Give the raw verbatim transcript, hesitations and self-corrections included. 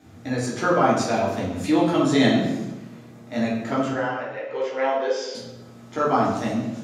and it's a turbine style thing. Fuel comes in and it comes around and it goes around this turbine thing.